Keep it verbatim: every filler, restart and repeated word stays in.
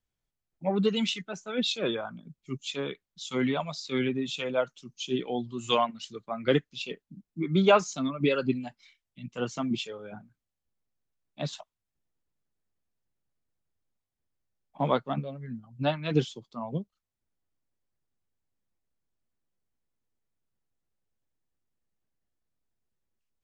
Ama bu dediğim şipes tabii şey yani Türkçe söylüyor ama söylediği şeyler Türkçe olduğu zor anlaşılıyor falan. Garip bir şey. Bir bir yaz sen onu bir ara dinle. Enteresan bir şey o yani. En son. Ama bak ben de onu bilmiyorum. Ne, nedir Sultanoğlu?